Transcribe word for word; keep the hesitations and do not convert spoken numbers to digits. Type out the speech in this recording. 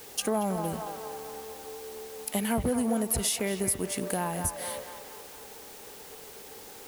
strongly. And I really wanted to share this with you guys.